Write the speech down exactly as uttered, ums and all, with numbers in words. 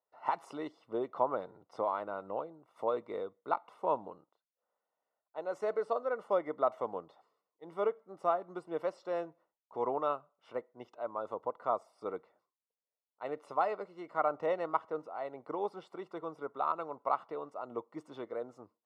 Herzlich willkommen zu einer neuen Folge Blatt vorm Mund. Einer sehr besonderen Folge Blatt vorm Mund. In verrückten Zeiten müssen wir feststellen, Corona schreckt nicht einmal vor Podcasts zurück. Eine zweiwöchige Quarantäne machte uns einen großen Strich durch unsere Planung und brachte uns an logistische Grenzen.